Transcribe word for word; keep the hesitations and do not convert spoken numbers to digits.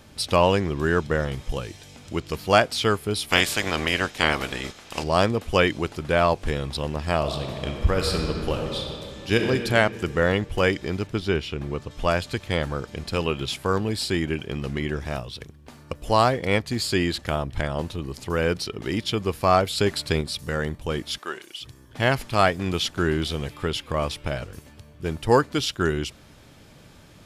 Installing the rear bearing plate. With the flat surface facing the meter cavity, align the plate with the dowel pins on the housing and press into place. Gently tap the bearing plate into position with a plastic hammer until it is firmly seated in the meter housing. Apply anti-seize compound to the threads of each of the five sixteenths bearing plate screws. Half tighten the screws in a crisscross pattern. Then torque the screws